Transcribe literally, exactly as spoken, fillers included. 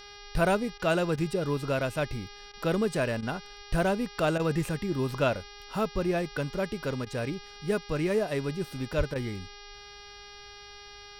ठराविक कालावधीच्या रोजगारासाठी कर्मचाऱ्यांना ठराविक कालावधीसाठी रोजगार हा पर्याय कंत्राटी कर्मचारी या पर्यायाऐवजी स्वीकारता येईल.